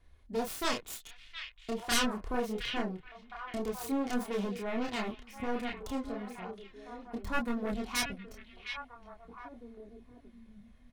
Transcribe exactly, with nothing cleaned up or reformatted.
They searched and found the poisoned comb, and as soon as they had drawn it out, Snowdrop came to himself and told them what had happened.